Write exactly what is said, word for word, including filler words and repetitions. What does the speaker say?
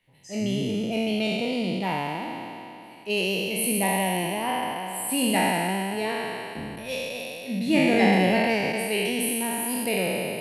En mi, en mi mente limitada, eh, sin la realidad, sin la garantía, eh, viendo la realidad que es bellísima, sí, pero